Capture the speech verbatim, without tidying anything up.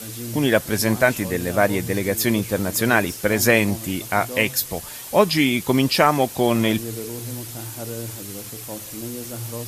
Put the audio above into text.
alcuni rappresentanti delle varie delegazioni internazionali presenti a Expo. Oggi cominciamo con il